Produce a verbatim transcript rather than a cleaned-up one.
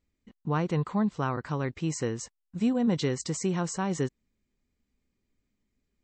white and cornflower colored pieces. View images to see how sizes